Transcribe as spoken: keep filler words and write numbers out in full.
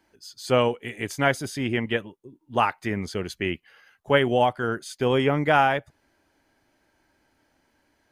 So it's nice to see him get locked in, so to speak. Quay Walker, still a young guy.